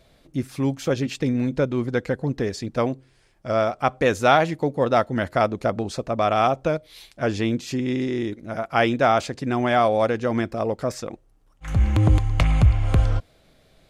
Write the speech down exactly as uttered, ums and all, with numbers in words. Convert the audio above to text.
e fluxo a gente tem muita dúvida que aconteça. Então, uh, apesar de concordar com o mercado que a bolsa está barata, a gente uh, ainda acha que não é a hora de aumentar a alocação.